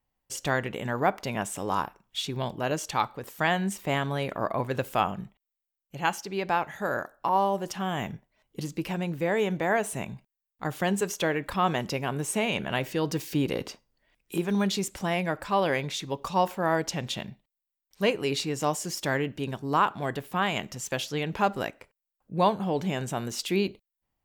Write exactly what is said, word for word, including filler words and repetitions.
started interrupting us a lot. She won't let us talk with friends, family, or over the phone. It has to be about her all the time. It is becoming very embarrassing. Our friends have started commenting on the same, and I feel defeated. Even when she's playing or coloring, she will call for our attention. Lately, she has also started being a lot more defiant, especially in public. Won't hold hands on the street,